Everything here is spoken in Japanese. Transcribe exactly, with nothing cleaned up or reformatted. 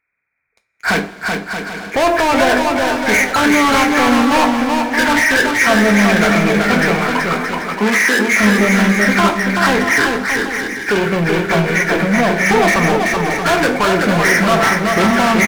はい、はい、はい、はい。冒頭で、ヒスパニオラ島のプラスさんぶんのいちの偶数さんぶんのいちがハウスというふうに言ったんですけども、そもそもなんでこういうふうに島が分断